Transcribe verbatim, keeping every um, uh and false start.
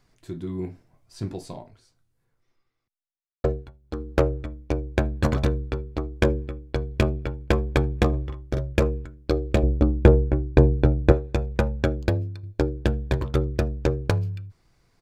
to do simple songs.